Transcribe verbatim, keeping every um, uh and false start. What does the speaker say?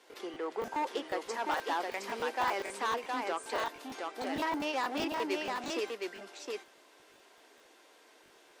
के लोगों को एक अच्छा वातावरण मिलेगा। साथ ही डॉक्टर डॉक्टर ने विभिन्न क्षेत्र